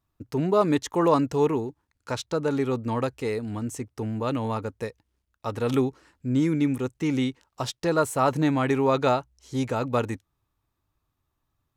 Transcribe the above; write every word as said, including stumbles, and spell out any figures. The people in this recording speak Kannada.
ತುಂಬಾ ಮೆಚ್ಕೊಳೋ ಅಂಥೋರು ಕಷ್ಟದಲ್ಲಿರೋದ್ ನೋಡಕ್ಕೆ ಮನ್ಸಿಗ್ ತುಂಬಾ ನೋವಾಗತ್ತೆ, ಅದ್ರಲ್ಲೂ ನೀವ್ ನಿಮ್ ವೃತ್ತಿಲಿ ಅಷ್ಟೆಲ್ಲ ಸಾಧ್ನೆ ಮಾಡಿರುವಾಗ ಹೀಗಾಗ್ಬಾರ್ದಿತ್ತು.